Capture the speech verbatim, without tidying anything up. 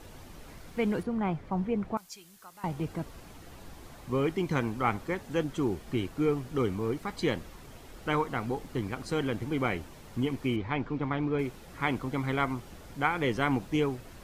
Về nội dung này, phóng viên Quang Chính có bài đề cập. Với tinh thần đoàn kết dân chủ, kỷ cương, đổi mới phát triển, Đại hội Đảng bộ tỉnh Lạng Sơn lần thứ mười bảy, nhiệm kỳ hai nghìn không trăm hai mươi đến hai nghìn không trăm hai mươi lăm đã đề ra mục tiêu